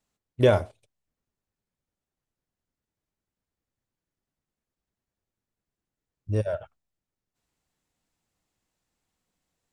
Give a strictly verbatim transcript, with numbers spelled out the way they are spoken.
Ya, ya.